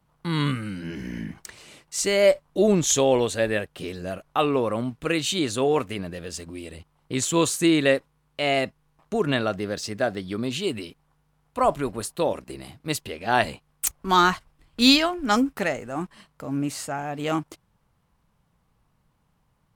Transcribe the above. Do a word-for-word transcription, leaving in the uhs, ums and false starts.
Mm. Se un solo serial killer, allora un preciso ordine deve seguire. Il suo stile è, pur nella diversità degli omicidi, proprio quest'ordine. Mi spiegai? Ma io non credo, commissario.